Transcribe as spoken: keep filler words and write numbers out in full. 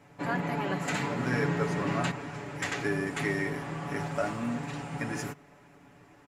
de personas este, que están en disciplina.